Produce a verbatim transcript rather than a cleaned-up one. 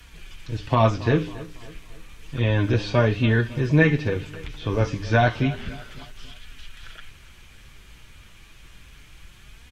is positive, and this side here is negative. So that's exactly